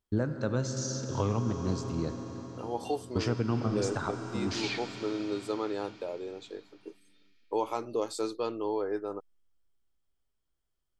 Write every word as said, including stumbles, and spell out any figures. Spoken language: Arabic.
لا انت بس غيران من الناس ديت، هو خوف من وشايف ان هم ما التجديد يستحقوش. وخوف من ان الزمن يعدي علينا، شايف كده. هو عنده احساس بقى ان هو ايه ده،